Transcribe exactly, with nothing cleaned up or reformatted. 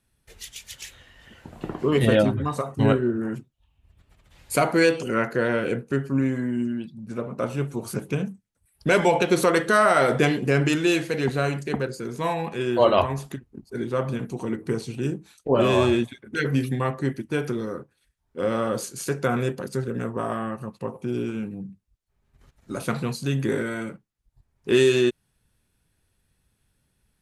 Oui, Et, euh, effectivement, ça ouais. peut, ça peut être euh, un peu plus désavantageux pour certains. Mais bon, quel que soit le cas, Dem- Dembélé fait déjà une très belle saison et je Voilà. pense que c'est déjà bien pour le P S G. Ouais, ouais, ouais. Et j'espère vivement que peut-être euh, euh, cette année, Paris Saint-Germain va remporter la Champions League. euh, et